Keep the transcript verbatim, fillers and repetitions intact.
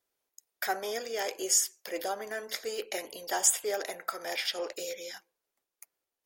Camellia is predominantly an industrial and commercial area.